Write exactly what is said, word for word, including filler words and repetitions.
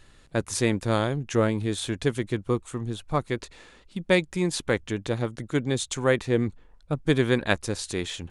At the same time, drawing his certificate book from his pocket, he begged the inspector to have the goodness to write him a bit of an attestation.